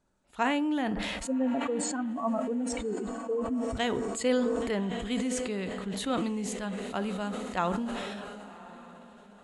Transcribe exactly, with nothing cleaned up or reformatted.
fra England, simpelthen er gået sammen om at underskrive et åbent brev til den britiske kulturminister Oliver Dowden